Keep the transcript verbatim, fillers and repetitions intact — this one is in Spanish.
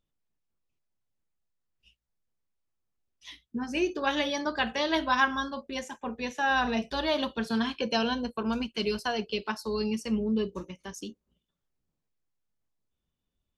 No, sí, tú vas leyendo carteles, vas armando piezas por pieza la historia y los personajes que te hablan de forma misteriosa de qué pasó en ese mundo y por qué está así.